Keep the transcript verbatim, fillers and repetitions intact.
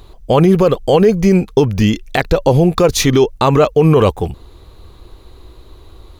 অনির্বাণ অনেক দিন অবধি একটা অহংকার ছিল আমরা অন্যরকম।